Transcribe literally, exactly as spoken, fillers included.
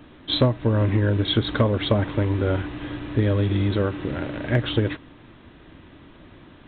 software on here that's just color cycling the, the L E Ds, or uh, actually it's